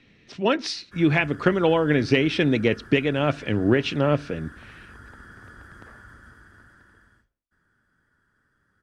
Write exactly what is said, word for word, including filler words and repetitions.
Once you have a criminal organization that gets big enough and rich enough and